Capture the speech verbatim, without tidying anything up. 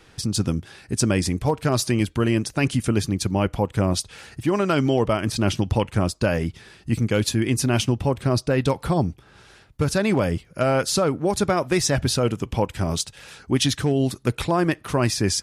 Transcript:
Listen to them. It's amazing. Podcasting is brilliant. Thank you for listening to my podcast. If you want to know more about International Podcast Day, you can go to international podcast day dot com. But anyway, uh, so what about this episode of the podcast, which is called The Climate Crisis